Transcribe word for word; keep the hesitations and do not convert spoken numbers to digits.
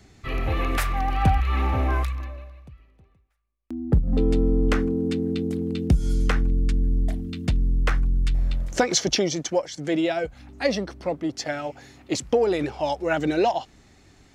Thanks for choosing to watch the video. As you can probably tell, it's boiling hot. We're having a lot of